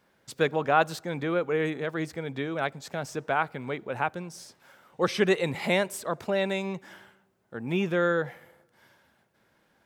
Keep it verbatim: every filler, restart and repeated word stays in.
Just be like, well, God's just going to do it, whatever he's going to do, and I can just kind of sit back and wait what happens? Or should it enhance our planning, or neither?